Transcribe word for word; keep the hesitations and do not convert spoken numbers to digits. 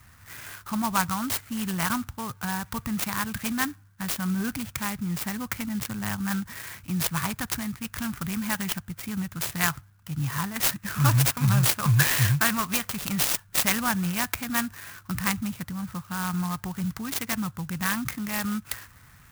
haben aber ganz viel Lernpotenzial drinnen, also Möglichkeiten, ihn selber kennenzulernen, ihn weiterzuentwickeln. Von dem her ist eine Beziehung etwas sehr Geniales, mal so, weil wir wirklich uns selber näher kennen und heute mich hat einfach mal ein paar Impulse geben, ein paar Gedanken geben,